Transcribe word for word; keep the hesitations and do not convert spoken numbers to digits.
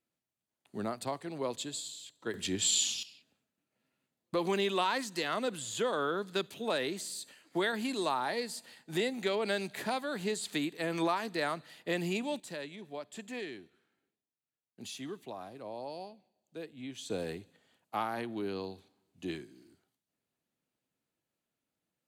We're not talking Welch's grape juice. But when he lies down, observe the place where he lies, then go and uncover his feet and lie down, and he will tell you what to do. And she replied, all that you say, I will do.